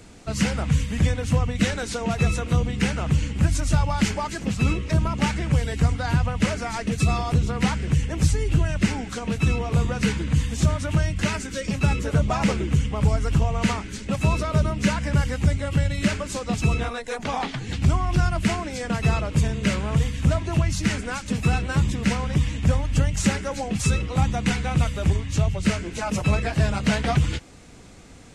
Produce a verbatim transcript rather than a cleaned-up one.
A sinner, beginners for beginners, so I guess I'm no beginner. This is how I spark it, put loot in my pocket. When it comes to having pleasure, I get hard as a rocket. M C Grand Poo coming through all the residue. The songs remain classic, dating back to the Babalu. My boys are calling out. The fools out of them jocking, I can think of many episodes I swung down Lincoln Park. No, I'm not a phony, and I got a tenderoni. Love the way she is, not too fat, not too bony. Don't drink Sanka, won't sink like a tanker. Knock the boots off of Sunday Casablanca, and I thank her.